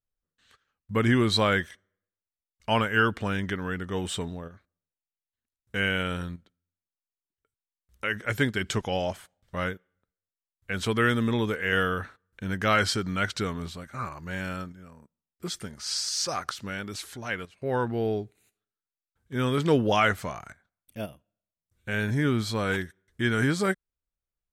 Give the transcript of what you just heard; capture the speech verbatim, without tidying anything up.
But he was like on an airplane getting ready to go somewhere. And I, I think they took off, right? And so they're in the middle of the air, and the guy sitting next to him is like, oh, man, you know, this thing sucks, man. This flight is horrible. You know, there's no Wi-Fi. Oh. And he was like, you know, he was like,